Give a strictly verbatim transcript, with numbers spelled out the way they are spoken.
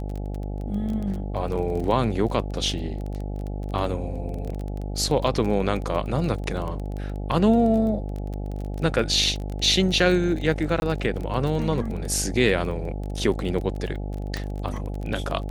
うん、あのワン良かったし、あのそうあともうなんかなんだっけな、あのなんかし死んじゃう役柄だけれども、あの女の子もね、すげえあの記憶に残ってる。あのなんか